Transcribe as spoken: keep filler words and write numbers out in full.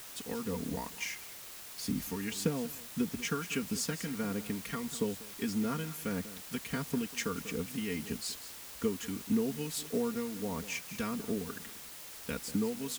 Ordo Watch. See for yourself that the Church of the Second Vatican Council is not in fact the Catholic Church of the ages. Go to novus ordo watch dot org. That's novus